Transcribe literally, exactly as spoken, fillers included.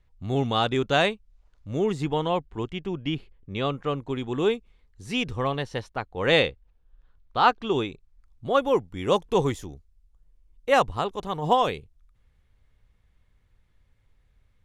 মোৰ মা-দেউতাই মোৰ জীৱনৰ প্ৰতিটো দিশ নিয়ন্ত্ৰণ কৰিবলৈ যি ধৰণে চেষ্টা কৰে তাক লৈ মই বৰ বিৰক্ত হৈছোঁ। এয়া ভাল কথা নহয়।